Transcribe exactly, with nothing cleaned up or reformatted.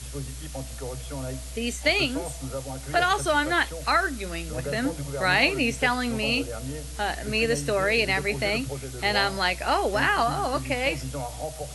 these things, but also I'm not arguing with him, right? He's telling me uh, me the story and everything, and I'm like, oh wow, oh okay.